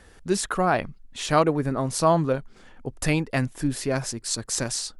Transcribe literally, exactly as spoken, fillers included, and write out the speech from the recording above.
This cry, shouted with an ensemble, obtained enthusiastic success.